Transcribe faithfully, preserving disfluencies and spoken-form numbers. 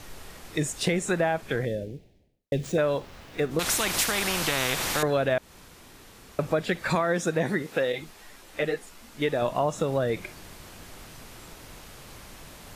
is chasing after him. And so it looks like Training Day or whatever. A bunch of cars and everything. And it's, you know, also like